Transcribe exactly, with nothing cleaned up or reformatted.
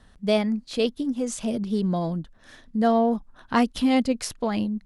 Then, shaking his head, he moaned, "No, I can't explain.